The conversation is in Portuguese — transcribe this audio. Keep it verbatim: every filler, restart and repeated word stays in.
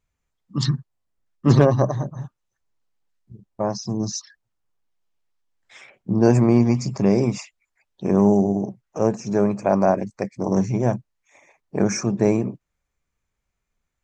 Faço isso. Em dois mil e vinte e três, eu, antes de eu entrar na área de tecnologia, eu estudei